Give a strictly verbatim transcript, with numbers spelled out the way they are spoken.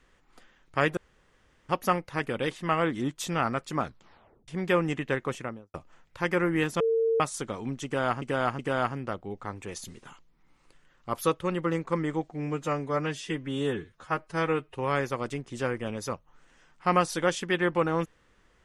바이든 협상 타결에 희망을 잃지는 않았지만 힘겨운 일이 될 것이라면서 타결을 위해서 하마스가 움직여야, 움직여야 한다고 강조했습니다. 앞서 토니 블링컨 미국 국무장관은 십이일 카타르 도하에서 가진 기자회견에서 하마스가 십일일 보내온